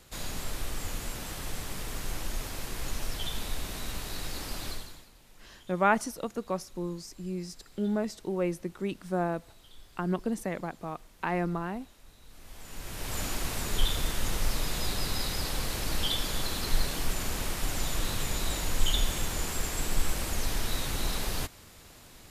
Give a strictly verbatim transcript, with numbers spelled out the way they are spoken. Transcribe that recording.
The writers of the Gospels used almost always the Greek verb, I'm not going to say it right, but aiomai.